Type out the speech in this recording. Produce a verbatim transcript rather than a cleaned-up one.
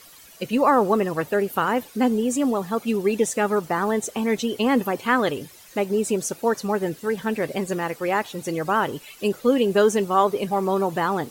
If you are a woman over thirty-five, magnesium will help you rediscover balance, energy, and vitality. Magnesium supports more than three hundred enzymatic reactions in your body, including those involved in hormonal balance.